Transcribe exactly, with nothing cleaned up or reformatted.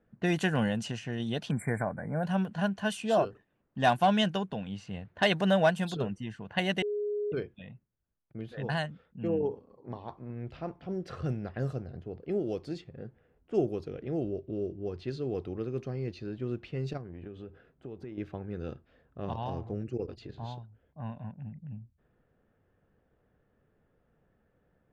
对于这种人其实也挺缺少的，因为他们他他需要是。两方面都懂一些，他也不能完全不是。懂技术，他也得对。对，对，没错。他嗯。就麻嗯，他他们很难很难做的，因为我之前做过这个，因为我我我其实我读的这个专业其实就是偏向于就是做这一方面的呃呃哦，工作的，其实是。哦，嗯嗯嗯嗯。